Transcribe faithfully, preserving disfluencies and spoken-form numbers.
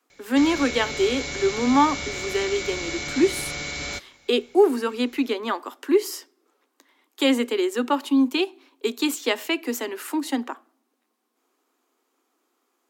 venez regarder le moment où vous avez gagné le plus et où vous auriez pu gagner encore plus. Quelles étaient les opportunités et qu'est-ce qui a fait que ça ne fonctionne pas?